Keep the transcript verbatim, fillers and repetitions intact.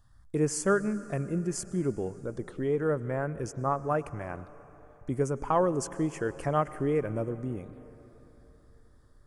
It is certain and indisputable that the Creator of man is not like man, because a powerless creature cannot create another being.